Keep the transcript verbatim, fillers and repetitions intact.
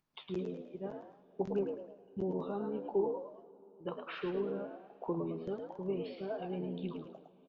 tubwira umwe mu ruhame ko tudashobora gukomeza kubeshya abenegihugu